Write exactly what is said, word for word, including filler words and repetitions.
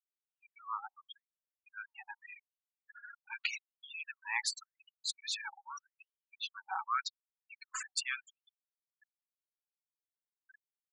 Arbeit, die profitieren.